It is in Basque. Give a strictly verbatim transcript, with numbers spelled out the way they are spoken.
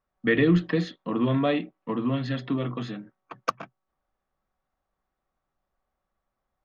Bere ustez, orduan bai, orduan zehaztu beharko zen.